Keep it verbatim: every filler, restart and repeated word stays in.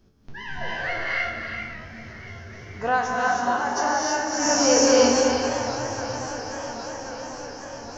Граждан